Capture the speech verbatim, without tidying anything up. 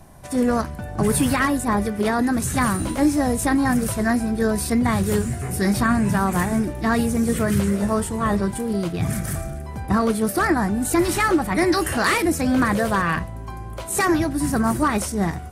就是说我去压一下就不要那么像，但是像那样就前段时间就声带就损伤，你知道吧？然后医生就说你以后说话的时候注意一点。然后我就说算了，你像就像吧，反正都可爱的声音嘛，对吧？像又不是什么坏事。